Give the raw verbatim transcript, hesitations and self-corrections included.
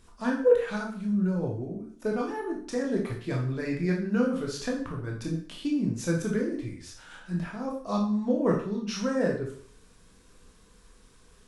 I would have you know that I am a delicate young lady of nervous temperament and keen sensibilities, and have a mortal dread of